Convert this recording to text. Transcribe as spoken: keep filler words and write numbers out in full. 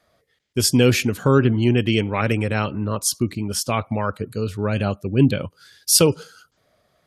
this notion of herd immunity and riding it out and not spooking the stock market goes right out the window. So